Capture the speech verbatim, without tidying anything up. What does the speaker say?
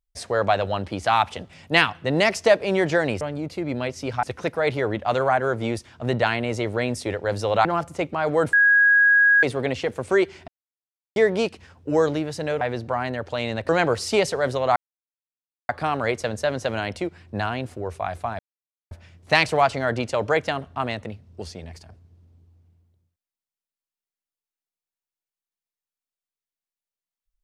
Swear by the one piece option. Now, the next step in your journey on YouTube, you might see how to click right here, read other rider reviews of the Dainese rain suit at Revzilla. You don't have to take my word for it. We're going to ship for free. Gear Geek, or leave us a note. I have his Brian there playing in the. Remember, see us at Revzilla dot com or eight seven seven, seven nine two, nine four five five. Thanks for watching our detailed breakdown. I'm Anthony. We'll see you next time.